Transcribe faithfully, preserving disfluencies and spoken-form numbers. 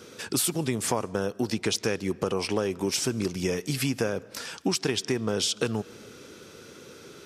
Segundo informa o Dicastério para os Leigos, Família e Vida, os três temas anunciados